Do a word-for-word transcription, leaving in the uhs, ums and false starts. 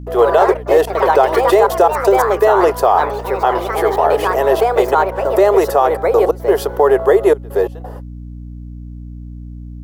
To another edition of Doctor James Dobson's Family Talk. I'm Richard Marsh, and as you may know, Family Talk, the listener-supported radio division